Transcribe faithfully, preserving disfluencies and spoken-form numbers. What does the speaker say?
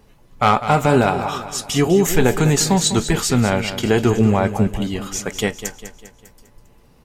À Avalar, Spyro fait la connaissance de personnages qui l'aideront à accomplir sa quête.